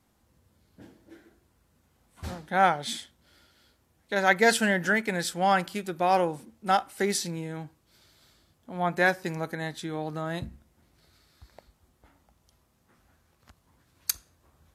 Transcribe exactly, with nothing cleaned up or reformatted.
Oh gosh. I guess when you're drinking this wine, keep the bottle not facing you. Don't want that thing looking at you all night.